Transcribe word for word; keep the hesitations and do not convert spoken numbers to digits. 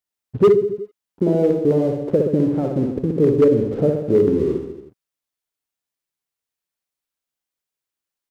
This small blog session how can people get in touch with you?